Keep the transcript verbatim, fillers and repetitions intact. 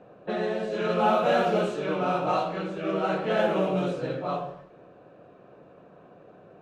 Et sur la berge, sur la barque, sur laquelle on ne sait pas